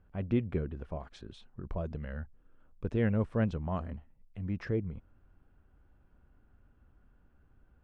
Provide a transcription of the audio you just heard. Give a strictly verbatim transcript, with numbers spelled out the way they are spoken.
"I did go to the Foxes," replied the mayor, "but they are no friends of mine, and betrayed me."